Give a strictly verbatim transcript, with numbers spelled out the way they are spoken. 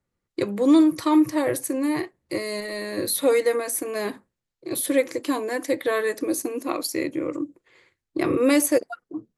Ya bunun tam tersini eee, söylemesini, sürekli kendine tekrar etmesini tavsiye ediyorum. Ya mesela